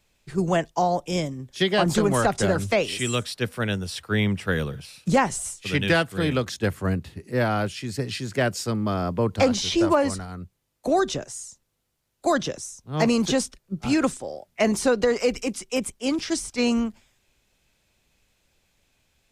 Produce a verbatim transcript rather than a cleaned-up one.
who went all in she got on doing stuff done. to their face. She looks different in the Scream trailers. Yes. She definitely Scream. looks different. Yeah, she's she's got some uh, Botox and, and she stuff was going on. Gorgeous. Gorgeous. Oh, I mean, just beautiful. And so there, it, it's it's interesting